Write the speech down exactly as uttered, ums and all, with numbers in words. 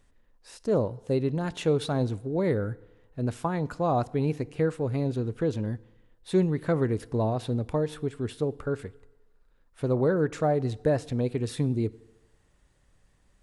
Still, they did not show signs of wear, and the fine cloth beneath the careful hands of the prisoner soon recovered its gloss and the parts which were still perfect, for the wearer tried his best to make it assume the